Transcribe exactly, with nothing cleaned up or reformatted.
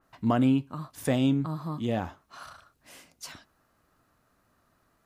money, 어. fame, uh-huh. yeah. 자,